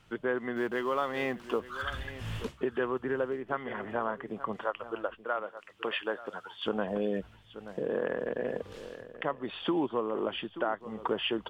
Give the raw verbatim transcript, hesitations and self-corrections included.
i termini del regolamento, e devo dire la verità, mi capitava anche di incontrarlo per la strada, perché poi Celeste è una persona che, eh, che ha vissuto la, la città in cui ha scelto